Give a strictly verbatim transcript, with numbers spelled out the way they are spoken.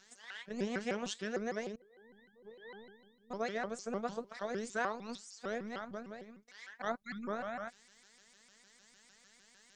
في مشكلة بين والله بس أنا باخد حوالي ساعة ونص فاهمني عبال ما